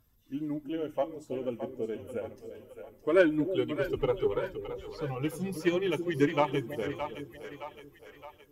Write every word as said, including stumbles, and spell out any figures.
Il nucleo è fatto solo dal vettore z. Qual è il nucleo di questo operatore? Sono le funzioni la cui derivata è z.